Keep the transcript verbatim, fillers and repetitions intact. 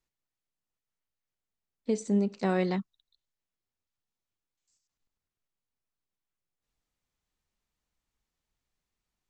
Kesinlikle öyle.